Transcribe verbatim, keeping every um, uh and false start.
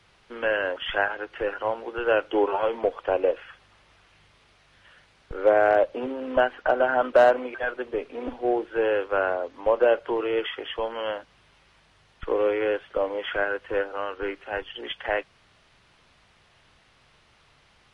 شهر تهران بوده در دوره‌های مختلف و این مسئله هم برمیگرده به این حوزه و ما در دوره ششم شورای اسلامی شهر تهران ری تجریش تک